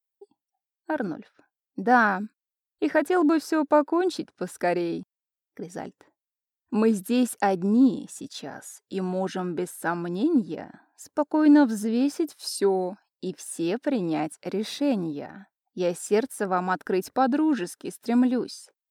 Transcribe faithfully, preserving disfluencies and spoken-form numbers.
Арнольф. Да, и хотел бы все покончить поскорей. Кризальд. Мы здесь одни сейчас и можем без сомнения спокойно взвесить все и все принять решения. Я сердце вам открыть по-дружески стремлюсь.